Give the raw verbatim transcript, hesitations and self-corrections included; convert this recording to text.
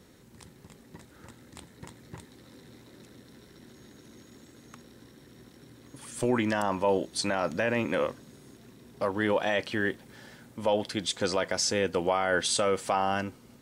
forty-nine volts. Now that ain't a, a real accurate voltage because like I said, the wire's so fine